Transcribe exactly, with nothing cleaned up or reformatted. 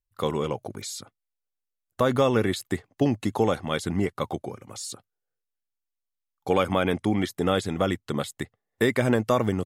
kouluelokuvissa. Tai galleristi punkki Kolehmaisen miekkakokoelmassa. Kolehmainen tunnisti naisen välittömästi, eikä hänen tarvinnut